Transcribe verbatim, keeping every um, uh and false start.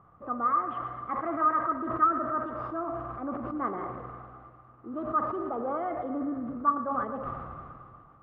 tombage, après avoir accordé tant de protection à nos petits malades. Il est possible d'ailleurs, et nous nous demandons avec